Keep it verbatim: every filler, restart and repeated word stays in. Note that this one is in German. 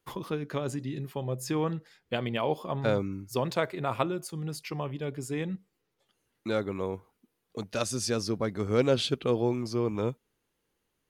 Woche quasi die Information. Wir haben ihn ja auch am ähm, Sonntag in der Halle zumindest schon mal wieder gesehen. Ja, genau. Und das ist ja so bei Gehirnerschütterungen so, ne?